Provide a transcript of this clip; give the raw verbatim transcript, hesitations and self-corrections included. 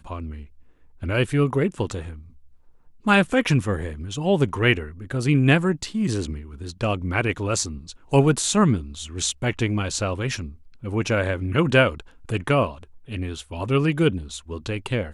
upon me, and I feel grateful to him. My affection for him is all the greater because he never teases me with his dogmatic lessons or with sermons respecting my salvation, of which I have no doubt that God, in his fatherly goodness, will take care.